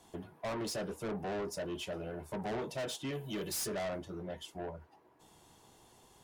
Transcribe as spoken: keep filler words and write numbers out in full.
Armies had to throw bullets at each other. If a bullet touched you, you had to sit out until the next war.